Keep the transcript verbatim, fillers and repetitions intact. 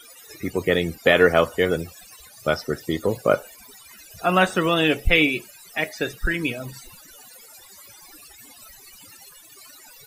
people getting better healthcare than less rich people, but unless they're willing to pay excess premiums.